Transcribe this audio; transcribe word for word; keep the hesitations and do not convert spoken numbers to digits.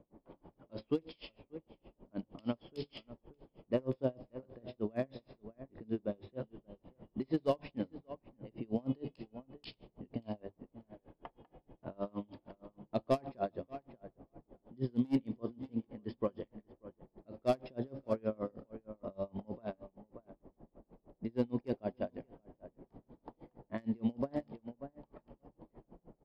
a switch, an on-off switch. That also has to attach the wires. You can do it by yourself. This is optional. If you want it, you want it, you can have it. Um, a car charger. This is the main important thing in this project. A car charger for your uh, mobile. This is a Nokia car charger. And your mobile, your mobile